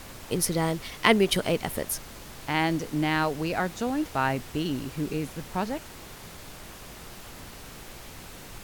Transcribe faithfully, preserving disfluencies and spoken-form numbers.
in Sudan and mutual aid efforts. And now we are joined by B, who is the project